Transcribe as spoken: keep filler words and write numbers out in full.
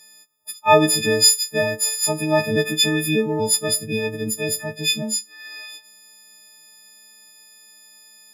I would suggest that something like a literature review will also be evidence-based practitioners.